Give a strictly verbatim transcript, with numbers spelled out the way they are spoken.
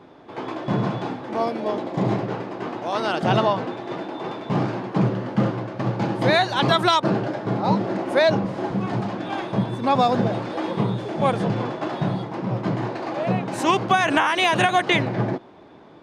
బాగుంది బాగుంది బాగుందన్న చాలా బాగుంది ఫెయిల్ అట్ట ఫ్లాప్ ఫెయిల్ సినిమా బాగుంది సూపర్ సూపర్ నాని అదరగొట్టిండు